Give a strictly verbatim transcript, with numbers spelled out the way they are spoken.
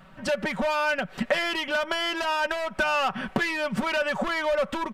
Pijuán, Eric Lamela anota, piden fuera de juego los turcos.